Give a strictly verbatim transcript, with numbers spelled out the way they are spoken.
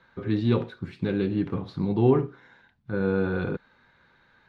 plaisir parce qu'au final la vie est pas forcément drôle. Euh,